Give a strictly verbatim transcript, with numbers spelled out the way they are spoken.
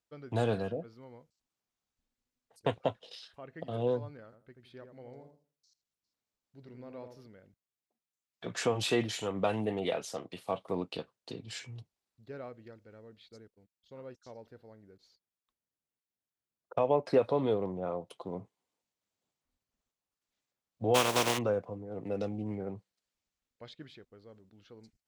Ben de Nerelere? gitmezdim ama. Ya, parka gidelim Aynen. falan ya. Pek bir şey yapmam ama bu durumdan rahatsızım yani. Yok şu an şey düşünüyorum. Ben de mi gelsem bir farklılık yap diye düşündüm. Gel abi gel beraber bir şeyler yapalım. Sonra belki kahvaltıya falan gideriz. Kahvaltı yapamıyorum ya Utku. Bu aralar onu da yapamıyorum. Neden bilmiyorum. Başka bir şey yaparız abi. Buluşalım.